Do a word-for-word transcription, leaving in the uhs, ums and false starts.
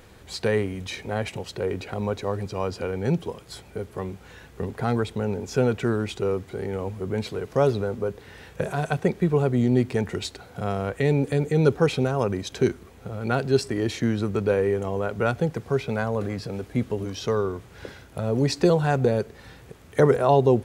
stage, national stage, how much Arkansas has had an influence from from congressmen and senators to, you know, eventually a president. But I, I think people have a unique interest uh, in, in in the personalities too, uh, not just the issues of the day and all that, but I think the personalities and the people who serve. Uh, we still have that. Every, although